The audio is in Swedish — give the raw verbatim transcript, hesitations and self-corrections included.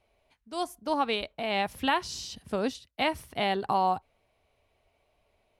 Då, då har vi eh, Flash först. F L A